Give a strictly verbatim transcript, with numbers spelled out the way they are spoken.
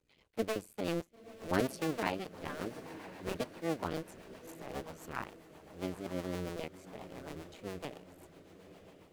for these things, once you write it down, read it through once, set it aside, visit it in the next day or in two days.